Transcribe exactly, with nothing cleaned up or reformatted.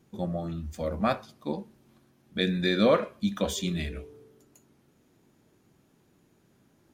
como informático, vendedor y cocinero.